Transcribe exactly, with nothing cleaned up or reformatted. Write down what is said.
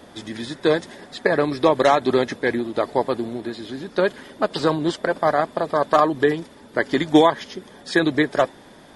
de visitantes, esperamos dobrar durante o período da Copa do Mundo esses visitantes, mas precisamos nos preparar para tratá-lo bem, para que ele goste, sendo bem tratado.